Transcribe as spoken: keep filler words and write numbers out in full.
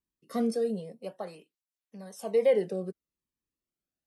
感情移入、やっぱり、な喋れる動物